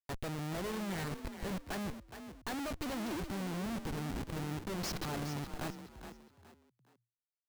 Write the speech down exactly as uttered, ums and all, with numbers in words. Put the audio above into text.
Tanong na rin na, ano, ano ba pinag-iipunan mo? Pinag-iipunan ko sa kalang at